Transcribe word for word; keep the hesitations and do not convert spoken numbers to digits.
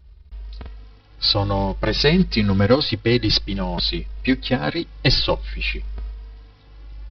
Sono presenti numerosi peli spinosi, più chiari e soffici.